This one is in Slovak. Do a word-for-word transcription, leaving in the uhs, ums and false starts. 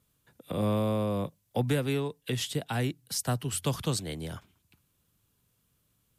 objavil ešte aj status tohto znenia.